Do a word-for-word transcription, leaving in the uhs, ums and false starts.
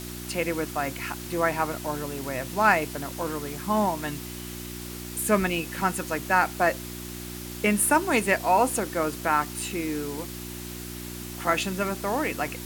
associated with like, do I have an orderly way of life and an orderly home and so many concepts like that. But in some ways it also goes back to questions of authority. Like,